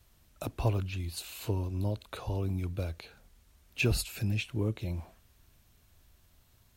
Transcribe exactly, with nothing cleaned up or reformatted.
Apologies for not calling you back. Just finished working.